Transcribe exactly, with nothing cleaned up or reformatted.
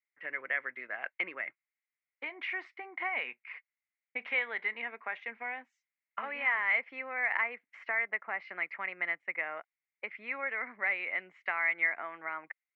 bartender would ever do that. Anyway. Interesting take. Hey, Kayla, didn't you have a question for us? Oh, oh yeah. yeah. If you were, I started the question like twenty minutes ago. If you were to write and star in your own rom-com,